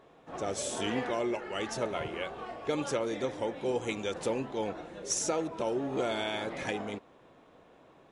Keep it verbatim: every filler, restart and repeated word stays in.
就選嗰六位出嚟嘅。今次我哋都好高興，就總共收到嘅提名